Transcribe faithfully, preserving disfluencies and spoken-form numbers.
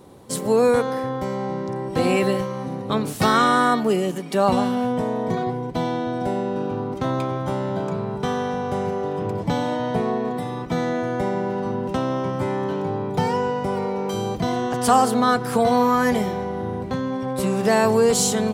Work, baby, I'm fine with the dark. I toss my coin into that wishing